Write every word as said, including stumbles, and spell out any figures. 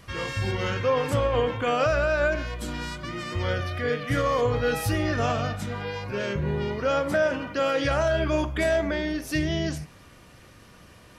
No puedo no caer, y no es que yo decida, seguramente hay algo que me hiciste.